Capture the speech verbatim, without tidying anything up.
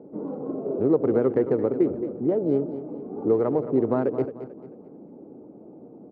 Eso es lo primero que hay que advertir. Y allí logramos firmar este